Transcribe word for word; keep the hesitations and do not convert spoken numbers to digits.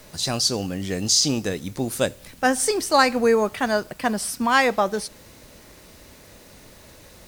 像是我们人性的一部分。But it seems like we will kind of kind of smile about this.